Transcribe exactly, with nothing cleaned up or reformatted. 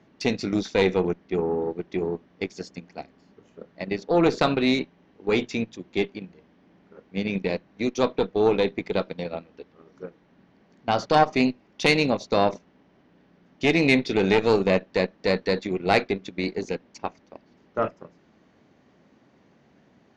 tend to lose favor with your with your existing clients. Sure. And there's always somebody waiting to get in there. Okay. Meaning that you drop the ball, they pick it up and they run with it. Okay. Now staffing, training of staff, getting them to the level that, that, that, that you would like them to be is a tough task. Tough task.